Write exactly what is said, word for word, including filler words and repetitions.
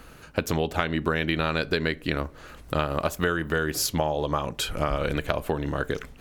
had some old-timey branding on it. They make, you know, uh, a very, very small amount uh, in the California market.